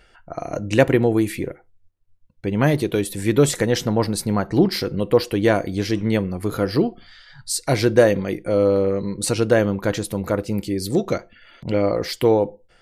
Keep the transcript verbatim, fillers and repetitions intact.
для прямого эфира. Понимаете? То есть в видосе, конечно, можно снимать лучше, но то, что я ежедневно выхожу с, ожидаемой, э, с ожидаемым качеством картинки и звука, э, что